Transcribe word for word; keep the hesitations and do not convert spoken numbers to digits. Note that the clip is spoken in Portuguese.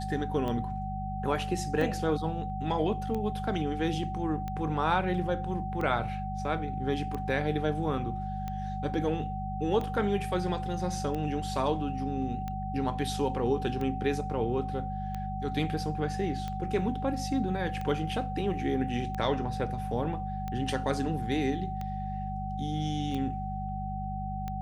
sistema econômico. Eu acho que esse Brexit Sim. vai usar um uma outro, outro caminho. Em vez de ir por, por mar, ele vai por, por ar, sabe? Em vez de ir por terra, ele vai voando. Vai pegar um, um outro caminho de fazer uma transação, de um saldo de, um, de uma pessoa para outra, de uma empresa para outra. Eu tenho a impressão que vai ser isso. Porque é muito parecido, né? Tipo, a gente já tem o dinheiro digital de uma certa forma, a gente já quase não vê ele. E